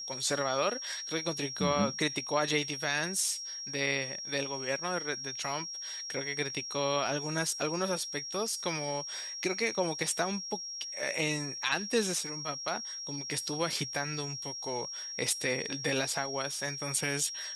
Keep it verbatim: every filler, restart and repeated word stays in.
conservador, creo que criticó, Ujú. criticó a J D Vance de, del gobierno de, re- de Trump, creo que criticó algunas, algunos aspectos como, creo que como que está un poco, en, antes de ser un papa, como que estuvo agitando un poco este, de las aguas, entonces